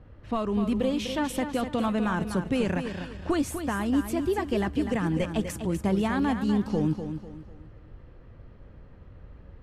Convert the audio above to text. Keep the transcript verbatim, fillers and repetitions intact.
Forum di Brescia, sette otto nove marzo, per questa iniziativa che è la più grande expo italiana di incontro.